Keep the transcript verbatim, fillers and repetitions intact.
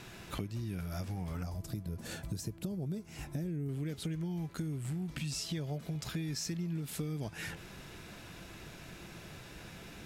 mercredi avant la rentrée de, de septembre, mais elle voulait absolument que vous puissiez rencontrer Céline Lefebvre,